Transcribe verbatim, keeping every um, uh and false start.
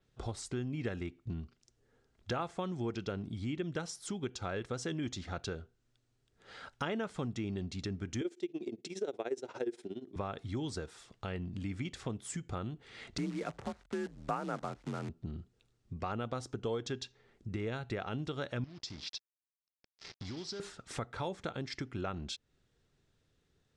Apostel niederlegten. Davon wurde dann jedem das zugeteilt, was er nötig hatte. Einer von denen, die den Bedürftigen in dieser Weise halfen, war Josef, ein Levit von Zypern, den die Apostel Barnabas nannten. Barnabas bedeutet, der, der andere ermutigt. Josef verkaufte ein Stück Land.